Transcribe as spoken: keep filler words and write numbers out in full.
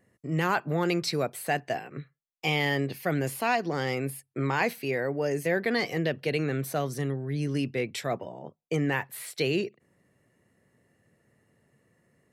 not wanting to upset them. And from the sidelines, my fear was they're going to end up getting themselves in really big trouble in that state.